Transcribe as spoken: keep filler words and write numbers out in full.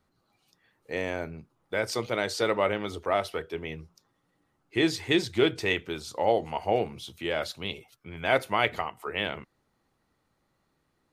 And that's something I said about him as a prospect. I mean, his his good tape is all Mahomes, if you ask me. I mean, that's my comp for him.